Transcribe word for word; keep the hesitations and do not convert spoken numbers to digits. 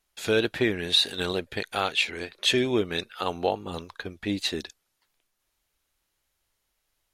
Third appearance in Olympic archery, two women and one man competed.